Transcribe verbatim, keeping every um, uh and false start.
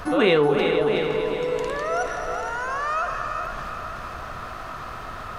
Will.